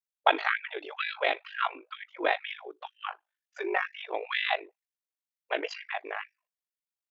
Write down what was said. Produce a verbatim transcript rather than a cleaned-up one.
ปัญหามันอยู่ที่ว่าแวนทำโดยที่แวนไม่รู้ตัวซึ่งหน้าที่ของแวนมันไม่ใช่แบบนั้น